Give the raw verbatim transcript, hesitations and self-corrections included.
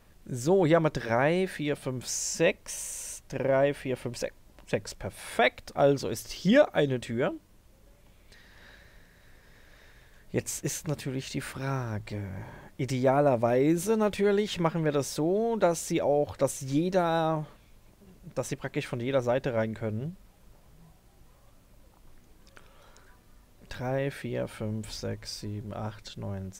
So, hier haben wir drei, vier, fünf, sechs. drei, vier, fünf, sechs. Perfekt. Also ist hier eine Tür. Jetzt ist natürlich die Frage. Idealerweise natürlich machen wir das so, dass sie auch, dass jeder, dass sie praktisch von jeder Seite rein können. drei, vier, fünf, sechs, sieben, acht, neun,